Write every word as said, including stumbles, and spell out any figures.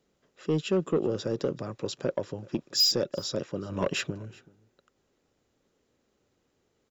Facial groups were selected via prospect of a week set aside for the launchment